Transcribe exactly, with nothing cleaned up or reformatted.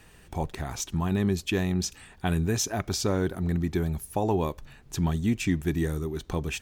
podcast. My name is James, and in this episode I'm going to be doing a follow-up to my YouTube video that was published